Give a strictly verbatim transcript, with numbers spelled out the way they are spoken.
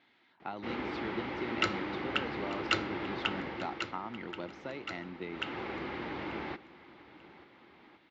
uh, links to your LinkedIn and your Twitter, as well as human resource dot com, your website, and the